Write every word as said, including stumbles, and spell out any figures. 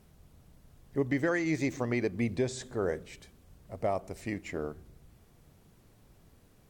It would be very easy for me to be discouraged about the future